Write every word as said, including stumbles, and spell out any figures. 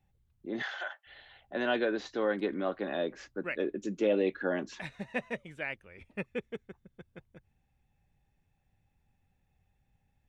You know, and then I go to the store and get milk and eggs, but Right. it it's a daily occurrence. Exactly.